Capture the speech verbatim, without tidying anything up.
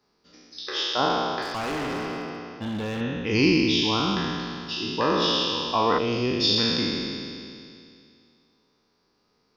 Start five and then a one equals our a seventy.